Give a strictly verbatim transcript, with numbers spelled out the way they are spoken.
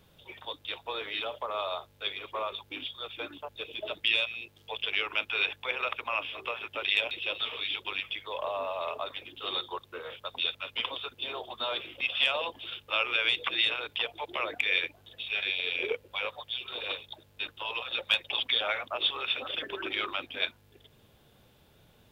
con tiempo de vida para, de vida para asumir su defensa. Y así también, posteriormente, después de la Semana Santa, se estaría iniciando el juicio político a, al ministro de la Corte también. En el mismo sentido, una vez iniciado, darle veinte días de tiempo para que se pueda munir de, de todos los elementos que hagan a su defensa y posteriormente